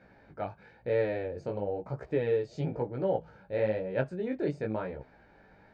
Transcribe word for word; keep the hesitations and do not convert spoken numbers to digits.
か、えー、その確定申告の、えー、やつで言うといっせんまんえんを